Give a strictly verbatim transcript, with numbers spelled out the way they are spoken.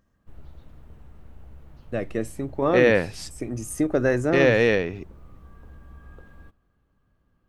Daqui a cinco É, anos? s- Ci- De cinco a dez anos? é, é.